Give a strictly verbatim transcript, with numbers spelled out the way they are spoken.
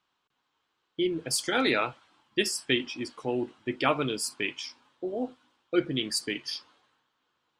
In Australia, this speech is called the Governor's Speech or Opening Speech.